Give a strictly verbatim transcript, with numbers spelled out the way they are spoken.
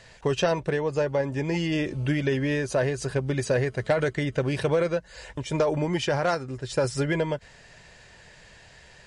کوچان پر یو ځای باندې نه دوی لوي ساحې څخه بلې ساحې ته کاډه کوي. طبيعي خبره ده چې دا عمومي شهرات دلته تاسو وینم